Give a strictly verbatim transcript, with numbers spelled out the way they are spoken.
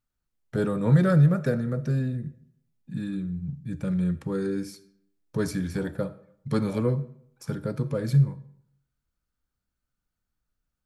Pero no, mira, anímate, anímate y, y, y también puedes, pues ir cerca, pues no solo cerca a tu país, sino